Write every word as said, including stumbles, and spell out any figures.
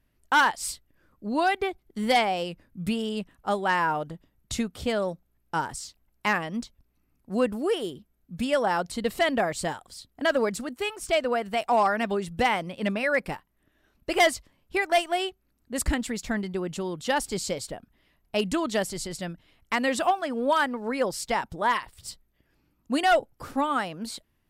us, would they be allowed to kill us? And would we be allowed to defend ourselves? In other words, would things stay the way that they are and have always been in America? Because here lately, this country's turned into a dual justice system, a dual justice system, and there's only one real step left. We know crimes